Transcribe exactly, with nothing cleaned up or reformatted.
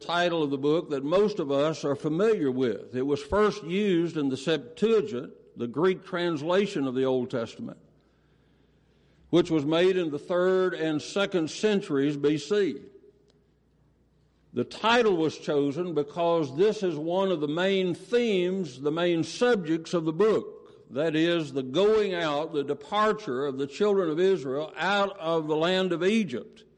title of the book that most of us are familiar with. It was first used in the Septuagint, the Greek translation of the Old Testament, which was made in the third and second centuries B C. The title was chosen because this is one of the main themes, the main subjects of the book. That is, the going out, the departure of the children of Israel out of the land of Egypt.